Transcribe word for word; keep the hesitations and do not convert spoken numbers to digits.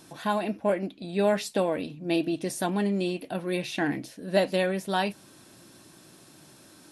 how important your story may be to someone in need of reassurance that there is life